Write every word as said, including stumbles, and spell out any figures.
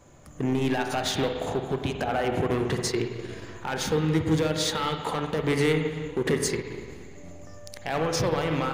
নীল আকাশ লক্ষ কোটি তারায় ভরে উঠেছে, আর সন্ধি পূজার শাঁখ ঘণ্টা বেজে উঠেছে। এমন সময় মা